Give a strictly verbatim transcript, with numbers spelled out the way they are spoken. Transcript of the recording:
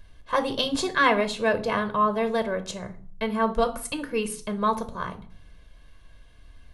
How the ancient Irish wrote down all their literature, and how books increased and multiplied.